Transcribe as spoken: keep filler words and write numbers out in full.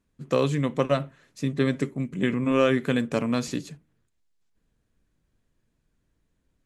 resultado, sino para simplemente cumplir un horario y calentar una silla.